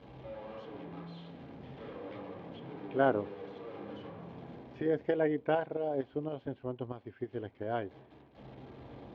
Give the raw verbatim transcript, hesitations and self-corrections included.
Claro. Sí, es que la guitarra es uno de los instrumentos más difíciles que hay.